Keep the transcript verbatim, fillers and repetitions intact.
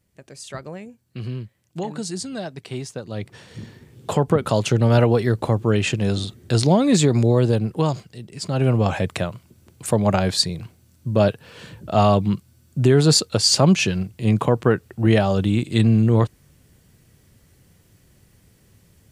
that they're struggling. Mm-hmm. Well, because isn't that the case that like corporate culture, no matter what your corporation is, as long as you're more than, well, it, it's not even about headcount from what I've seen, but um, there's this assumption in corporate reality in North